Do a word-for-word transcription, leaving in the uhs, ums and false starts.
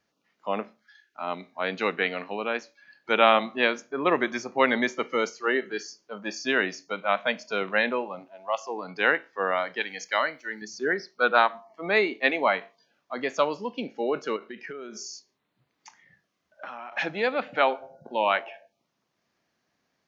kind of. Um, I enjoy being on holidays. But um, yeah, it was a little bit disappointing to miss the first three of this of this series. But uh, thanks to Randall and, and Russell and Derek for uh, getting us going during this series. But um, for me, anyway, I guess I was looking forward to it because uh, have you ever felt like